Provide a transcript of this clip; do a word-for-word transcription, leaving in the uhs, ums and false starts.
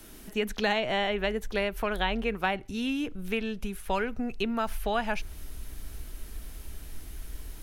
Jetzt gleich, äh, ich werde jetzt gleich voll reingehen, weil ich will die Folgen immer vorher